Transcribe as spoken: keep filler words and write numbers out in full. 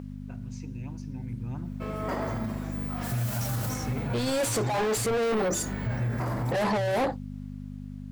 Tá no cinema, se não me engano. Isso, tá nos cinemas. Aham. Uhum.